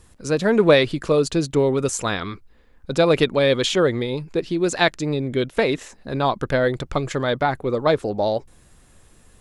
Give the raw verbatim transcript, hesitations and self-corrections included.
As I turned away, he closed his door with a slam, a delicate way of assuring me that he was acting in good faith and not preparing to puncture my back with a rifle ball.